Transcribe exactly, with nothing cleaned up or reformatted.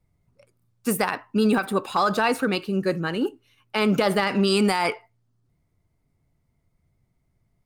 Does that mean you have to apologize for making good money? And does that mean that